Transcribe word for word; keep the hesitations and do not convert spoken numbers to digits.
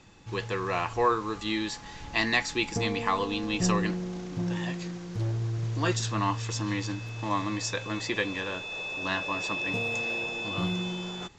with their uh, horror reviews. And next week is going to be Halloween week, so we're going to... What the heck? The light just went off for some reason. Hold on, let me set, let me see if I can get a lamp on or something. Hold on.